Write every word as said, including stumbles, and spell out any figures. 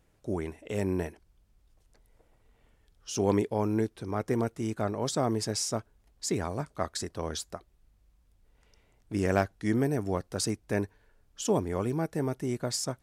kuin ennen. Suomi on nyt matematiikan osaamisessa sijalla kaksitoista. Vielä kymmenen vuotta sitten Suomi oli matematiikassa